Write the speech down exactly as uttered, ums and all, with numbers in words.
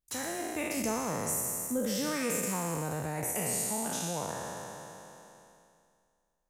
fifty dollars, luxurious Italian leather bags, and so much more.